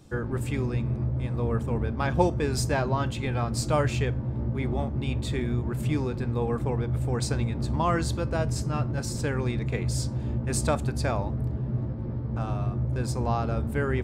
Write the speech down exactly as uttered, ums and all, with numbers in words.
refueling in low Earth orbit. My hope is that launching it on Starship, we won't need to refuel it in low Earth orbit before sending it to Mars, but that's not necessarily the case. It's tough to tell. Uh, there's a lot of variables